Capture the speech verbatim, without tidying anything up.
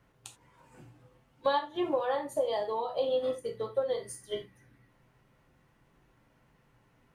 Margie Moran se graduó en el instituto en el St.